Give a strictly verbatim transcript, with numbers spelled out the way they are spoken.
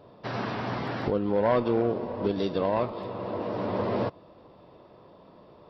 والمراد بالإدراك